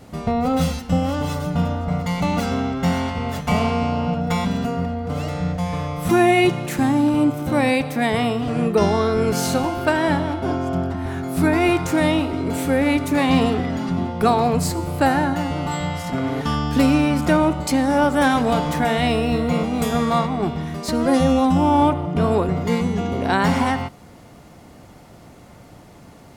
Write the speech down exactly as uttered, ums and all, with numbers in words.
Freight train, freight train, going so fast. Freight train, freight train, going so fast. Please don't tell them what train I'm on, so they won't know what route I have